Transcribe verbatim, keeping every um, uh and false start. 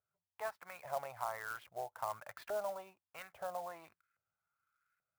Guesstimate how many hires will come externally, internally,